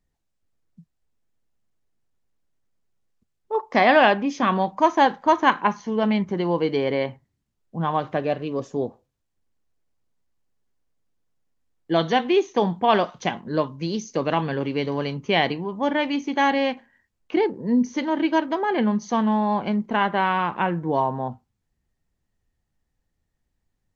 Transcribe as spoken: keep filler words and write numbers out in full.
Ok, allora diciamo cosa, cosa assolutamente devo vedere una volta che arrivo su. L'ho già visto un po', lo- cioè l'ho visto, però me lo rivedo volentieri. Vo- Vorrei visitare, cre- se non ricordo male, non sono entrata al Duomo.